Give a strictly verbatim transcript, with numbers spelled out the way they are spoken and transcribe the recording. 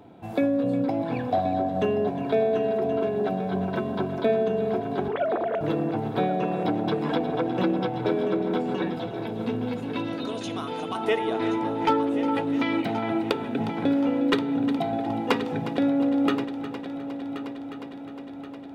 Cosa ci manca? La batteria.